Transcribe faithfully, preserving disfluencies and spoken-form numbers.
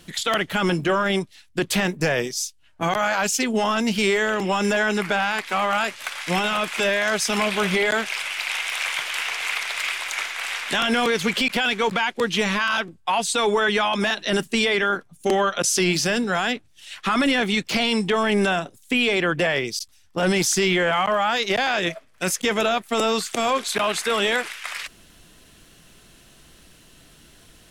started coming during the tent days. All right, I see one here, one there in the back. All right, one up there, some over here. Now, I know as we keep kind of go backwards, you had also where y'all met in a theater for a season, right? How many of you came during the theater days? Let me see here. All right, yeah, let's give it up for those folks. Y'all are still here.